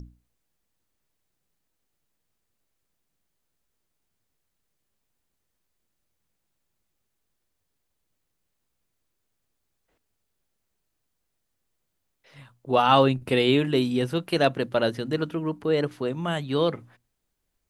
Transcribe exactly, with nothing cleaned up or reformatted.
Wow, increíble. Y eso que la preparación del otro grupo era- fue mayor.